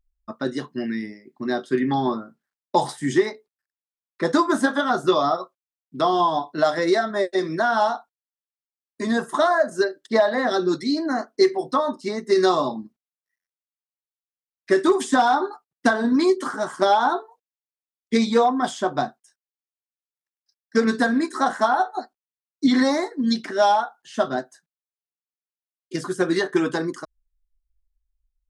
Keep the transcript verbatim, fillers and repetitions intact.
on va pas dire qu'on est, qu'on est absolument euh, hors sujet. Katouf Besefer HaZohar, dans la Reya Me'emna, une phrase qui a l'air anodine et pourtant qui est énorme. Katouf Sham, Talmid Chacham, Keyom HaShabbat. Que le Talmid Chacham, il est Nikra Shabbat. Qu'est-ce que ça veut dire que le Talmid Chacham